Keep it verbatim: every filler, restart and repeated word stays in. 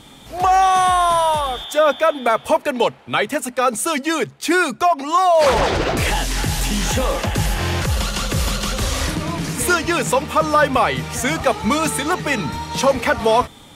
มาเจอกันแบบพบกันหมดในเทศกาลเสื้อยืดชื่อกล้องโลกเสื้อยืด สองพัน ลายใหม่ซื้อกับมือศิลปินชมแคทวอล์ก